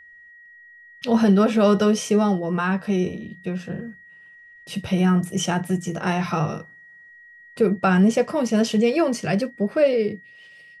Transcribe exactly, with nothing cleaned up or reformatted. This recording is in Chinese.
我很多时候都希望我妈可以就是去培养一下自己的爱好，就把那些空闲的时间用起来，就不会